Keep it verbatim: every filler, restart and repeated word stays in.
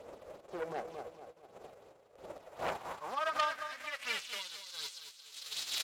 so much. What about the